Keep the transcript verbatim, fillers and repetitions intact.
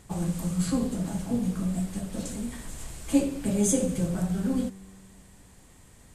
Ho conosciuto alcuni commentatori che, per esempio, quando lui